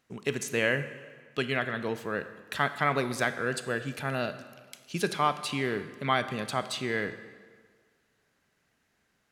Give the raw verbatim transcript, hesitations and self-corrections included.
if it's there, but you're not gonna go for it. Kind of like with Zach Ertz, where he kind of he's a top tier, in my opinion, a top tier